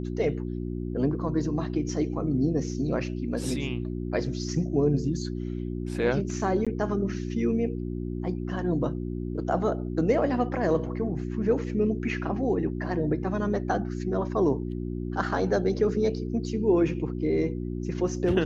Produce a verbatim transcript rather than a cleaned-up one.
muito tempo. Eu lembro que uma vez eu marquei de sair com a menina, assim, eu acho que mais ou menos Sim. faz uns cinco anos isso. Certo. A gente saiu, tava no filme, aí caramba, eu tava, eu nem olhava pra ela, porque eu fui ver o filme, eu não piscava o olho, caramba, e tava na metade do filme, ela falou, haha, ainda bem que eu vim aqui contigo hoje, porque se fosse pelo